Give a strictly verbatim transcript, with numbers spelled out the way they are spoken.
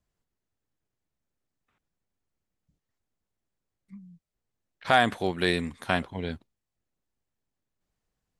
Kein Problem, kein Problem.